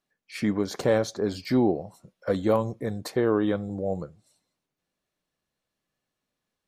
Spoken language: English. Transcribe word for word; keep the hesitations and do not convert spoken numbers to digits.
She was cast as Jewel, a young Interion woman.